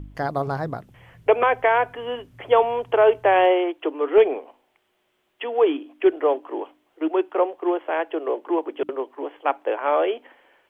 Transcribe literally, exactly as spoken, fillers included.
ការដល់ណាហើយបាទដំណើរការគឺខ្ញុំត្រូវតែជំរុញជួយជនរងគ្រោះឬមួយក្រុមគ្រួសារជនរងគ្រោះបើជនរងគ្រោះស្លាប់ទៅហើយ